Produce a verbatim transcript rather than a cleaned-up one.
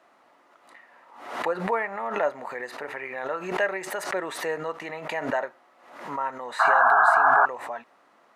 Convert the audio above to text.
Pues bueno, las mujeres preferirán a los guitarristas, pero ustedes no tienen que andar manoseando un símbolo fálico.